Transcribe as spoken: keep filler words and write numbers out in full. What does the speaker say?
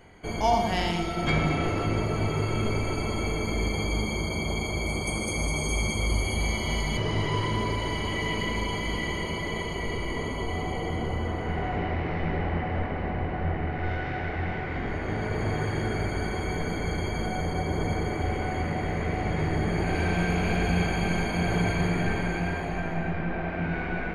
Oheň.